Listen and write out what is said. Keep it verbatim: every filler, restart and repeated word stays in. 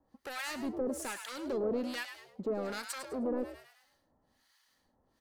तळ्या भितर सांठोवन दवरिल्ल्या जेवणाचो उगडो